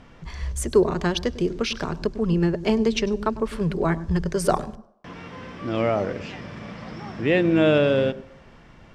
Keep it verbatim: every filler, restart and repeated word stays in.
Situata është e tillë për shkak të punimeve ende që nuk kanë përfunduar në këtë zonë. Në orarësh. Vjen